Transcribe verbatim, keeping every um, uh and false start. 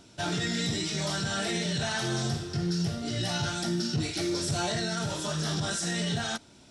Na mimi nikiwa na hela, ila nikikosa hela wafuata masela.